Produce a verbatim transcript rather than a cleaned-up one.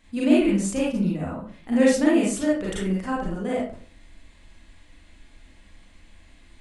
You may be mistaken, you know, and there's many a slip between the cup and the lip.